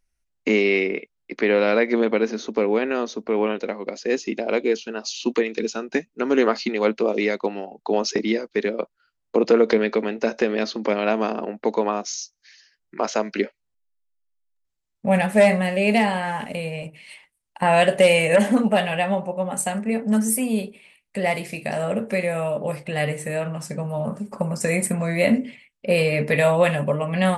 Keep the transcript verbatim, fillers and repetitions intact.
Eh, pero la verdad que me parece súper bueno, súper bueno el trabajo que haces y la verdad que suena súper interesante. No me lo imagino igual todavía cómo, cómo sería, pero por todo lo que me comentaste me das un panorama un poco más, más amplio. Bueno, Fede, me alegra eh, haberte dado un panorama un poco más amplio. No sé si clarificador, pero, o esclarecedor, no sé cómo, cómo se dice muy bien. Eh, pero bueno, por lo menos